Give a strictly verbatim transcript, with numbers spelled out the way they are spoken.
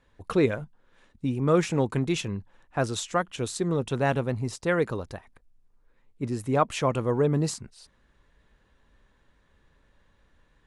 or clear, the emotional condition has a structure similar to that of an hysterical attack. It is the upshot of a reminiscence.